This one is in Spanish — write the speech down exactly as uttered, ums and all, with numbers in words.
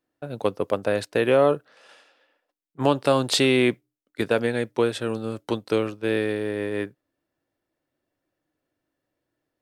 En cuanto a pantalla exterior, monta un chip que también ahí puede ser unos puntos de